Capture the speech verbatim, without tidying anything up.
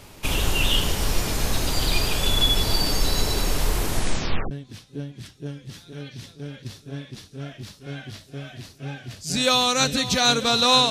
زیارت کربلا